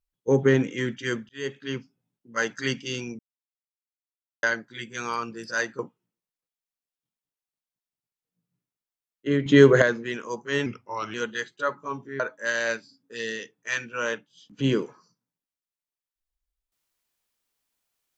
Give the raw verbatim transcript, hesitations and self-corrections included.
open YouTube directly by clicking. I'm clicking on this icon. YouTube has been opened on your desktop computer as a Android view.